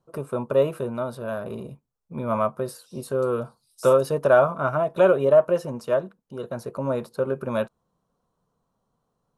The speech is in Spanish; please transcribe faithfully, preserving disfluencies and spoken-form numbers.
que fue un pre-IFES, ¿no? O sea, y mi mamá pues hizo todo ese trabajo, ajá, claro, y era presencial y alcancé como a ir solo el primer